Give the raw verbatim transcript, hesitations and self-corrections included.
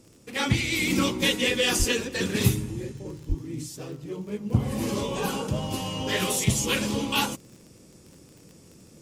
El camino que lleve a serte rey, que por tu risa yo me muero, pero si suelto un vaso